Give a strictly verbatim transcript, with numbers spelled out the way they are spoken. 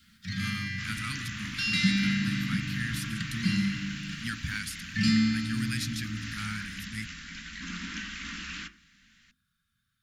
as I was growing up, you kind of live vicariously through your pastor. Like your relationship with God is based